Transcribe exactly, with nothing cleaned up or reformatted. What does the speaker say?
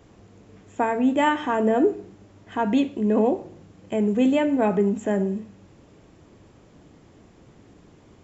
Faridah Hanum Habib Noh and William Robinson